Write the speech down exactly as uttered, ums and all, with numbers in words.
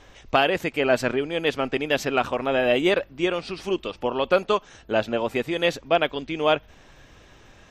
Parece que las reuniones mantenidas en la jornada de ayer dieron sus frutos, por lo tanto, las negociaciones van a continuar